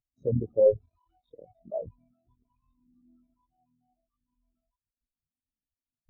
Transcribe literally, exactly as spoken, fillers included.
said before. So bye.